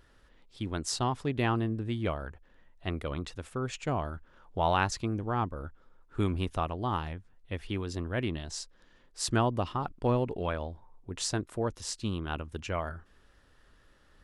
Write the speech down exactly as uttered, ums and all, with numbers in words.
He went softly down into the yard, and going to the first jar, while asking the robber, whom he thought alive, if he was in readiness, smelled the hot boiled oil, which sent forth a steam out of the jar.